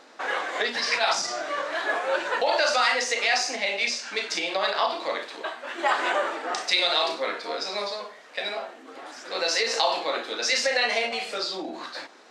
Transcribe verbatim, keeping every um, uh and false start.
Richtig krass. Und das war eines der ersten Handys mit T neun Autokorrektur. T neun Autokorrektur, ist das noch so? Kennt ihr noch? So, das ist Autokorrektur. Das ist, wenn dein Handy versucht,